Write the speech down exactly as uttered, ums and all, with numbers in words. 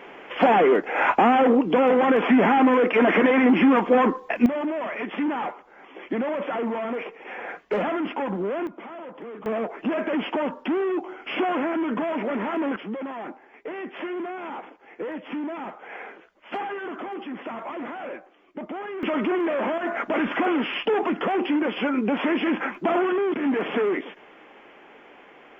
fired. I don't want to see Hammerich in a Canadiens uniform no more. It's enough. You know what's ironic? They haven't scored one power play goal, yet they scored two short-handed goals when Hammerlich's been on. It's enough. It's enough. Fire the coaching staff. I've had it. The players are giving their heart, but it's because of stupid coaching decisions that we're losing this series.